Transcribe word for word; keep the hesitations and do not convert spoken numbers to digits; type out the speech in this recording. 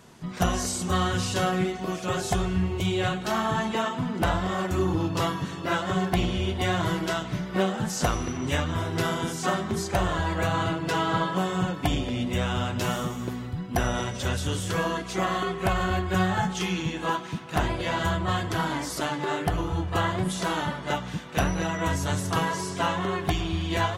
Tasma syahid putra sunnian ayam na rubang na ninyana na samnyana samskarana vinyanam na chasusrotra grana jiva kaya manasa na rupam shata kanarasa spasta